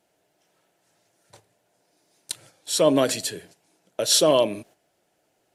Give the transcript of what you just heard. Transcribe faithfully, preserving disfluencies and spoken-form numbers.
Psalm ninety-two, a psalm